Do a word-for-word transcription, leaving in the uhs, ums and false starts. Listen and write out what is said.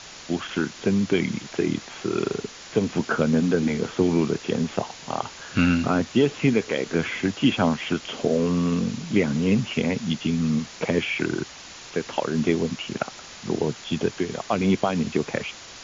不是针对于这一次政府可能的那个收入的减少啊。嗯啊 ，G S T 的改革实际上是从两年前已经开始在讨论这个问题了。如果记得对了，二零一八年就开始。